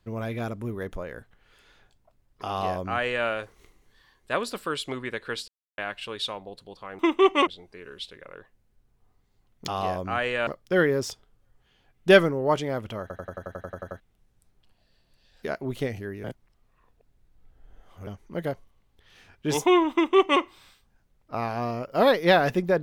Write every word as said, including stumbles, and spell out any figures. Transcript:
when I got a Blu-ray player. Um, yeah, I uh, that was the first movie that Chris and I actually saw multiple times in theaters together. Um, yeah, I uh, there he is, Devin. We're watching Avatar. Yeah, we can't hear you. No, okay. Just uh, all right. Yeah, I think that.